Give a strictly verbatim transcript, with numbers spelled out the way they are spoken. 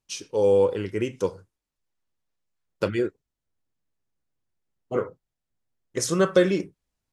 ch- o el grito. También, bueno, es una peli.